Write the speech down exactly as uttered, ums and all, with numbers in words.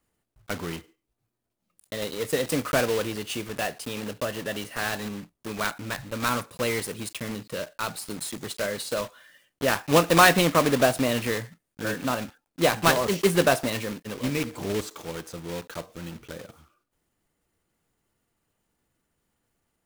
Agree. And it, it's it's incredible what he's achieved with that team and the budget that he's had and the, the amount of players that he's turned into absolute superstars. So, yeah, one, in my opinion, probably the best manager. Or not. In, yeah, my, is the best manager in the world. He made Großkreuz a World Cup winning player.